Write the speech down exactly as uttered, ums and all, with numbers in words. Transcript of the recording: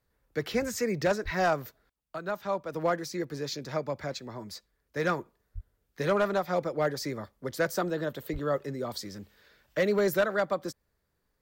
But Kansas City doesn't have enough help at the wide receiver position to help out Patrick Mahomes. They don't. They don't have enough help at wide receiver, which that's something they're going to have to figure out in the offseason. Anyways, that'll wrap up this